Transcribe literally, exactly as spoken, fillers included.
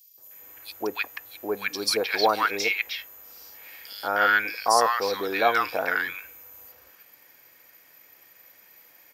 with with, with just one H, and also the long time.